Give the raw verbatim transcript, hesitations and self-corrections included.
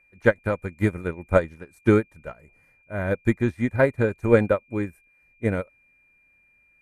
jacked up a Give a Little page, let's do it today, uh, because you'd hate her to end up with, you know,